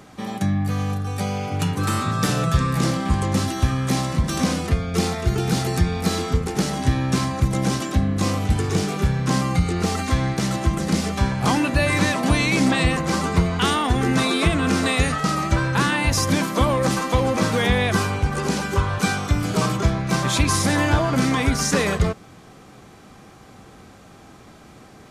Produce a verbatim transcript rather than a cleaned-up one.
She sent it over to me, said,